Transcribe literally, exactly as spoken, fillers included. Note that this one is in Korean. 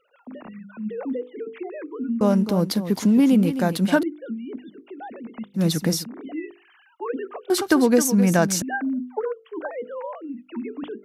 그건 또 어차피 국민이니까 좀 협의했으면 좋겠습니다. 소식도 보겠습니다.